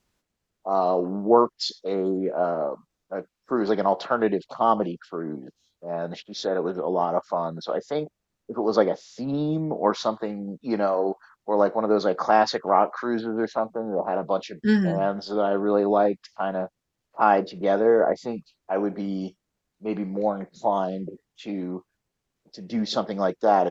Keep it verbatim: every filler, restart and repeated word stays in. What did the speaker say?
uh, worked a, uh, a cruise, like an alternative comedy cruise, and she said it was a lot of fun. So I think if it was like a theme or something, you know, or like one of those like classic rock cruises or something that had a bunch of Hmm. bands that I really liked kind of tied together, I think I would be maybe more inclined to to do something like that